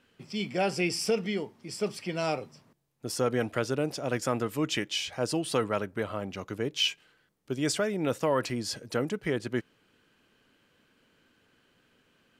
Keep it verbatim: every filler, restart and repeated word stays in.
Ti gaze i Srbiju i srpski narod. The Serbian president, Aleksandar Vučić, has also rallied behind Djokovic, but the Australian authorities don't appear to be